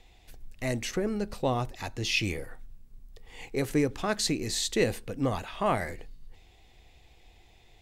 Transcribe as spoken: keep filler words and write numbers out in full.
and trim the cloth at the shear. If the epoxy is stiff but not hard,